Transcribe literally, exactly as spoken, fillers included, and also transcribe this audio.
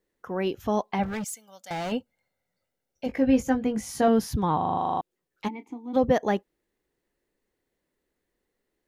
grateful every single day. It could be something so small. And it's a little bit like